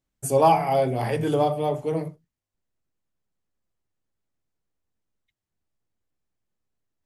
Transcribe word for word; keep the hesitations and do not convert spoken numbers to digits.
صلاح الوحيد اللي بقى بيلعب كورة.